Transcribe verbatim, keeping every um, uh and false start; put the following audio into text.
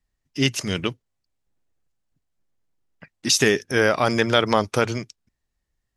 Eğitmiyordum. İşte e, annemler mantarın